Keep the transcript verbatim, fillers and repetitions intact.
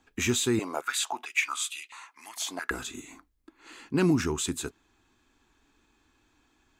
že se jim ve skutečnosti moc nedaří. Nemůžou sice